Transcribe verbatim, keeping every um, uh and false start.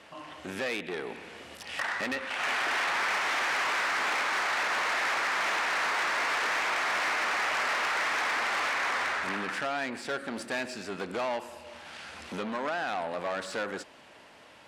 They do. And it in the trying circumstances of the Gulf, the morale of our service